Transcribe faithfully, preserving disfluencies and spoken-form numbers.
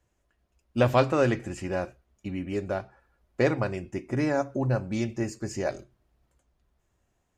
La falta de electricidad y vivienda permanente crea un ambiente especial.